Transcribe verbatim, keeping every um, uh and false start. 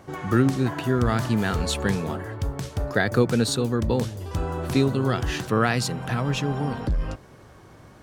Brewed with pure Rocky Mountain spring water. Crack open a silver bullet. Feel the rush. Verizon powers your world.